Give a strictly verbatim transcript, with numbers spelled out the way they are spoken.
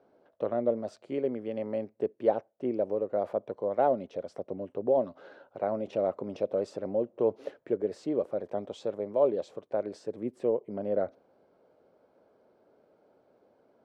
Tornando al maschile, mi viene in mente Piatti, il lavoro che aveva fatto con Raonic, era stato molto buono. Raonic aveva cominciato a essere molto più aggressivo, a fare tanto serve in volley, a sfruttare il servizio in maniera